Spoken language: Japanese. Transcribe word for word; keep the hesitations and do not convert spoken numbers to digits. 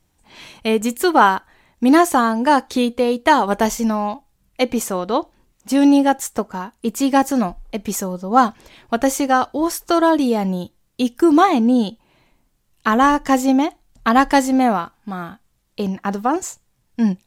えー、実は皆さんが聞いていた私のエピソード、じゅうにがつとかいちがつのエピソードは、私がオーストラリアに行く前に、あらかじめ、あらかじめは、まあ、in advance? うん、